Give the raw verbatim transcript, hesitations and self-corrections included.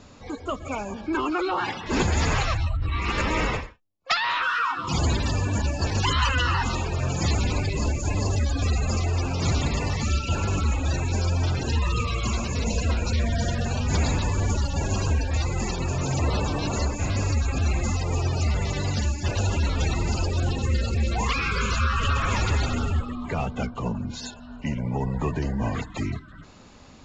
Questo ok? No, non lo è! Catacombs, il mondo dei morti.